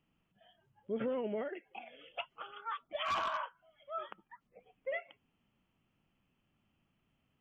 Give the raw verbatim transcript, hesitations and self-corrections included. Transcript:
What's wrong, Marty?